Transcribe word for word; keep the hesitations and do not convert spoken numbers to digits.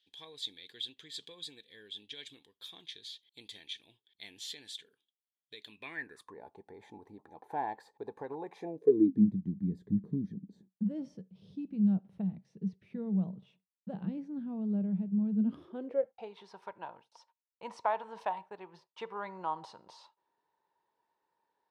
policymakers and presupposing that errors in judgment were conscious, intentional, and sinister. They combined this preoccupation with heaping up facts with a predilection for leaping to dubious conclusions. This heaping up facts is pure Welsh. The Eisenhower letter had more than a hundred pages of footnotes, in spite of the fact that it was gibbering nonsense.